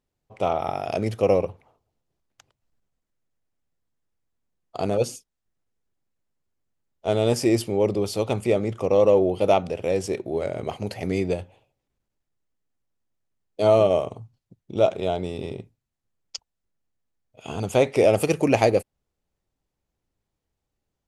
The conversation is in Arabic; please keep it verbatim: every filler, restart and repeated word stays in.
بتاع امير كرارة. انا بس انا ناسي اسمه برضه، بس هو كان فيه امير كرارة وغادة عبد الرازق ومحمود حميدة. اه. لا يعني، انا فاكر انا فاكر كل حاجة.